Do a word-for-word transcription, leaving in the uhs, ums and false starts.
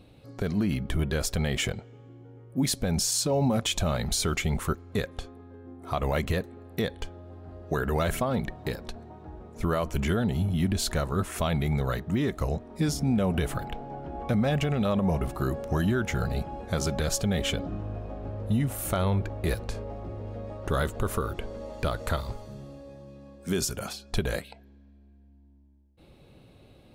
that lead to a destination. We spend so much time searching for it. How do I get it? Where do I find it? Throughout the journey, you discover finding the right vehicle is no different. Imagine an automotive group where your journey has a destination. You've found it. drive preferred dot com. Visit us today.